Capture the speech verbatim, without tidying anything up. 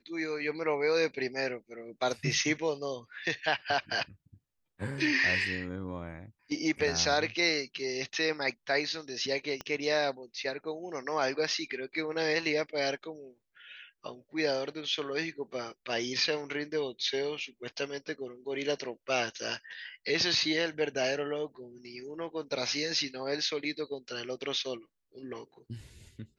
tuyo, yo me lo veo de primero, pero participo no. Así mismo es. Y, y pensar Claro. que, que este Mike Tyson decía que él quería boxear con uno, ¿no? Algo así. Creo que una vez le iba a pagar como a un cuidador de un zoológico para irse a un ring de boxeo supuestamente con un gorila trompada. O sea, ese sí es el verdadero loco. Ni uno contra cien, sino él solito contra el otro solo. Un loco.